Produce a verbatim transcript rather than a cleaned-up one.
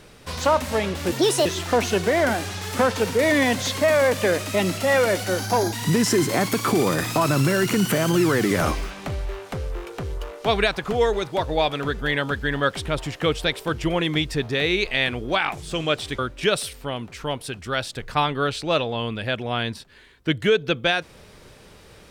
Suffering produces perseverance. Perseverance, character, and character, hope. This is At the Core on American Family Radio. Welcome to At the Core with Walker Wildman and Rick Green. I'm Rick Green, America's Constitution Coach. Thanks for joining me today. And wow, so much to cover just from Trump's address to Congress, let alone the headlines, the good, the bad.